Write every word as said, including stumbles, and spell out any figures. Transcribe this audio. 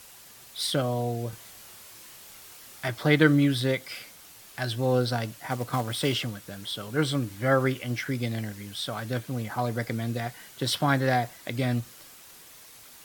So I play their music as well as I have a conversation with them. So there's some very intriguing interviews. So I definitely highly recommend that. Just find that again